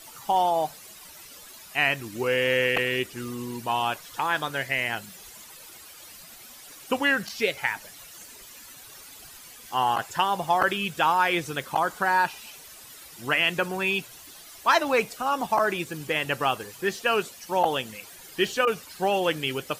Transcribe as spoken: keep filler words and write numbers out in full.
call and way too much time on their hands. The weird shit happens. Uh, Tom Hardy dies in a car crash randomly. By the way, Tom Hardy's in Band of Brothers. This show's trolling me. This show's trolling me with the